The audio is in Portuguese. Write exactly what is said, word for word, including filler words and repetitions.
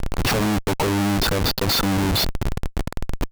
falando um pouco aí sobre a situação dos